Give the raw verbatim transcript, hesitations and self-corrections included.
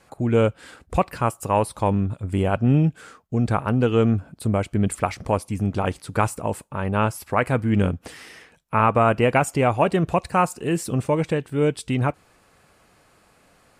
coole Podcasts rauskommen werden. Unter anderem zum Beispiel mit Flaschenpost, die sind gleich zu Gast auf einer Spriker-Bühne. Aber der Gast, der heute im Podcast ist und vorgestellt wird, den hat